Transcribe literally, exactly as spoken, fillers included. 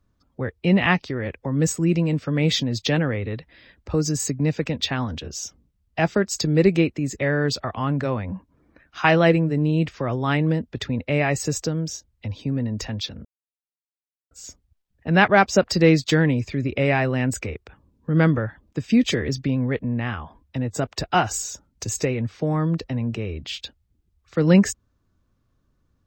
where inaccurate or misleading information is generated, poses significant challenges. Efforts to mitigate these errors are ongoing, highlighting the need for alignment between A I systems and human intentions. And that wraps up today's journey through the A I landscape. Remember, the future is being written now, and it's up to us to stay informed and engaged. For links